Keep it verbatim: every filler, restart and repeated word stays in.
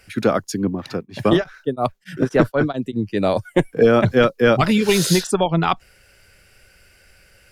Computeraktien gemacht hat, nicht wahr? Ja, genau. Das ist ja voll mein Ding, genau. Ja, ja, ja. Mache ich übrigens nächste Woche ein Ab.